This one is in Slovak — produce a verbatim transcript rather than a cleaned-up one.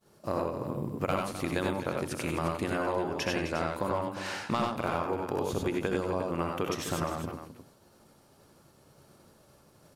v rámci tých demokratických mantinelov určených zákonom má právo pôsobiť bez ohľadu na to, či sa nám